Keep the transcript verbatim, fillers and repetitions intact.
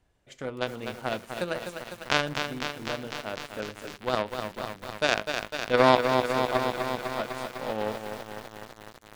extra lemony herb fillet and the lemon herb fillet as well. well, well, well. There are, there are, there are other types of